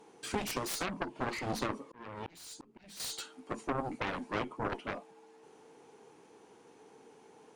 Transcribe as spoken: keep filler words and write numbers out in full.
features several portions of Release the Beast, performed by Breakwater.